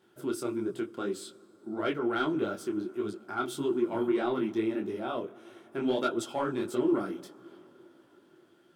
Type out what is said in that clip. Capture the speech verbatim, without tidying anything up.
It was something that took place right around us. It was it was absolutely our reality day in and day out. And while that was hard in its own right,